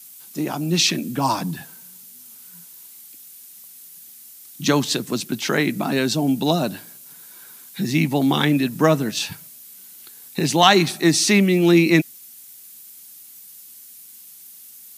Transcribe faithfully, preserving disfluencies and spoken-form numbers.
the omniscient God. Joseph was betrayed by his own blood, his evil-minded brothers. His life is seemingly in